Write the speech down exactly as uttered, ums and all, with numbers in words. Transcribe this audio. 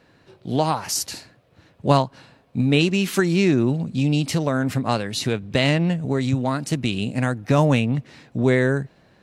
lost. Well, maybe for you, you need to learn from others who have been where you want to be and are going where